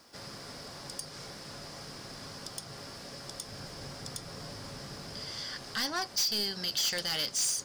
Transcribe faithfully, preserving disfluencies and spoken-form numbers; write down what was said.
I like to make sure that it's